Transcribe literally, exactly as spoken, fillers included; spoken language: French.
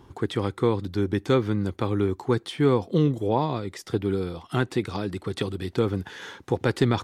Quatuor à cordes de Beethoven par le Quatuor hongrois, extrait de leur intégrale des Quatuors de Beethoven pour Pâté Marcoux.